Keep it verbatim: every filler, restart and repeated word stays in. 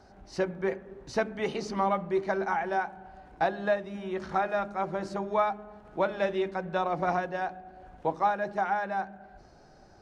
سبح, سبح اسم ربك الأعلى الذي خلق فسوى والذي قدر فهدى. وقال تعالى